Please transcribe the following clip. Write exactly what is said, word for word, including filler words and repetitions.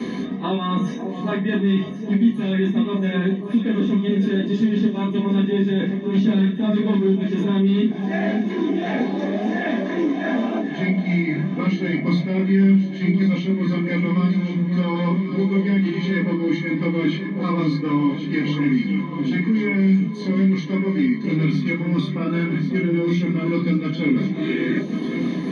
awans. Tak biednych kibicach jest naprawdę super osiągnięcie. Cieszymy się bardzo, mam nadzieję, że dzisiaj cały Gorzów będzie z nami. Dzięki waszej postawie, dzięki waszemu zaangażowaniu, to Głogowianie dzisiaj mogą świętować awans do pierwszej ligi. Dziękuję całemu sztabowi trenerskiemu z panem Ireneuszem Namlotem na czele.